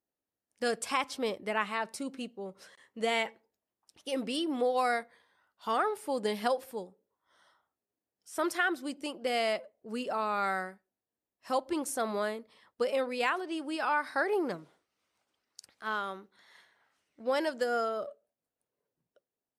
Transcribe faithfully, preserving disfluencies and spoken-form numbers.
the attachment that I have to people that can be more harmful than helpful. Sometimes we think that we are helping someone, but in reality, we are hurting them. Um, one of the